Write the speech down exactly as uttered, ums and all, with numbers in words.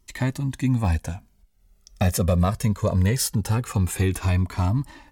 und ging weiter. Als aber Martinko am nächsten Tag vom Feld heimkam,